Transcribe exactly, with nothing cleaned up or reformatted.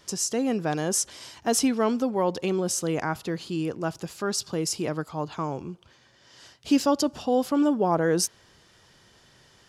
to stay in Venice as he roamed the world aimlessly after he left the first place he ever called home. He felt a pull from the waters